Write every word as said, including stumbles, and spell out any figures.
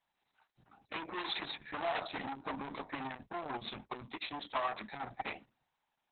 Increased popularity in public opinion polls and politicians start a campaign.